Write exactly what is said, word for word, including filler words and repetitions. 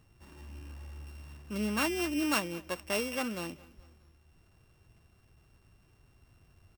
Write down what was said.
Внимание, внимание, повтори за мной.